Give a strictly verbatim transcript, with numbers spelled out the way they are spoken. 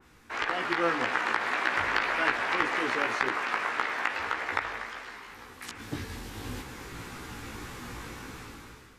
Thank you very much. Thank you. Please, please have a seat.